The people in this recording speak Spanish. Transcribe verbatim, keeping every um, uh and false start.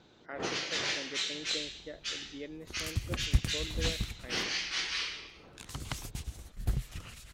Actos de penitencia el Viernes Santo en Córdoba, España.